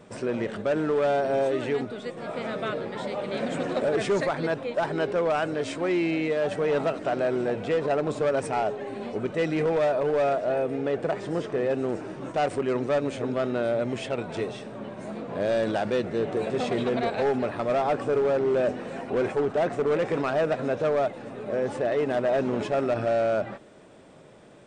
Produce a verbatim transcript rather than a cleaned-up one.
اللي قبل ويجيو انتم جات لي فيها بعض المشاكل هي مش متوفره. شوف احنا احنا توا عندنا شوي شويه ضغط على الدجاج على مستوى الاسعار، وبالتالي هو هو ما يطرحش مشكله، لانه تعرفوا اللي رمضان مش رمضان مش شهر الدجاج. العباد تشهي اللحوم الحمراء اكثر والحوت اكثر، ولكن مع هذا احنا توا ساعين على انه ان شاء الله